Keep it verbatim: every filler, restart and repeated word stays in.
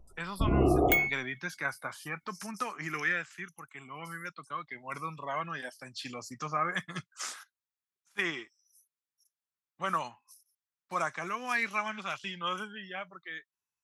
esos son ingredientes que hasta cierto punto, y lo voy a decir porque luego a mí me ha tocado que muerde un rábano y hasta enchilosito, ¿sabe? Sí, bueno, por acá luego hay rábanos así, no sé si ya porque